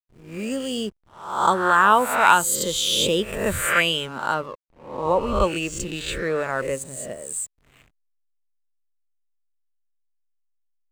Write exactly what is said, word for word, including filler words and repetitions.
really allow for us to shake the frame of what we believe to be true in our businesses.